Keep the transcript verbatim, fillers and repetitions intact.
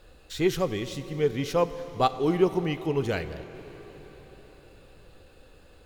শেষ হবে সিকিমের ঋষভ বা ঐরকমই কোনও জায়গায়